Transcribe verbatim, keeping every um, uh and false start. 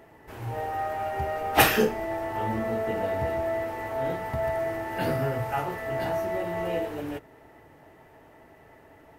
Kamu tidak ada. Aku tidak suka